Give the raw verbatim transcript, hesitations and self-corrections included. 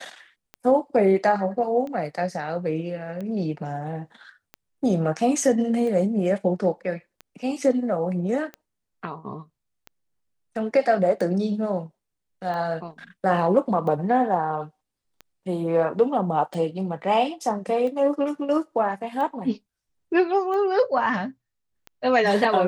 Thuốc thì tao hổng có uống mày, tao sợ bị, ờ, cái gì mà cái gì mà kháng sinh hay là cái gì á, phụ thuộc vào kháng sinh đồ gì á. Ờ. Xong cái tao để tự nhiên luôn. Là Ờ. là lúc mà bệnh á là thì, ờ, đúng là mệt thiệt nhưng mà ráng xong cái nước lướt lướt qua cái hết mày. Lướt, lướt, lướt, lướt qua hả? Ê, mày làm sao mà